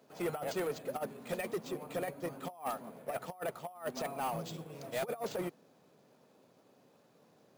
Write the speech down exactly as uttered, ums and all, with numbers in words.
to your about too is uh, connected to connected car, like car to car technology. Yep. What else are you?